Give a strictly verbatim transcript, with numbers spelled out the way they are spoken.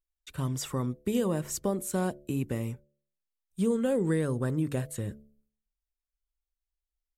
which comes from B O F sponsor eBay. You'll know real when you get it.